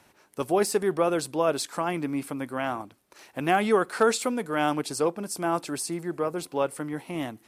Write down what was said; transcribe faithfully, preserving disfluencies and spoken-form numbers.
The voice of your brother's blood is crying to me from the ground. And now you are cursed from the ground, which has opened its mouth to receive your brother's blood from your hand.